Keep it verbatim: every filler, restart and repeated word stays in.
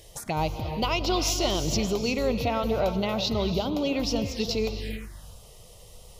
This guy, Nigel Sims, he's the leader and founder of National Young Leaders Institute.